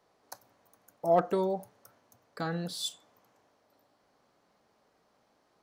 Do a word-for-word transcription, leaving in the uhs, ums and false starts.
auto const